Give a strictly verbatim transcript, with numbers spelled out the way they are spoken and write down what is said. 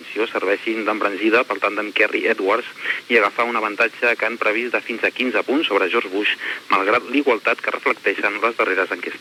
serveixin d'embranzida pel tàndem Kerry-Edwards i agafar un avantatge que han previst de fins a quinze punts sobre George Bush, malgrat l'igualtat que reflecteixen les darreres enquestes.